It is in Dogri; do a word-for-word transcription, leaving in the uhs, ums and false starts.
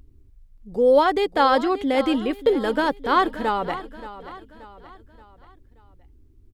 गोवा दे ताज होटलै दी लिफ्ट लगातार खराब ऐ।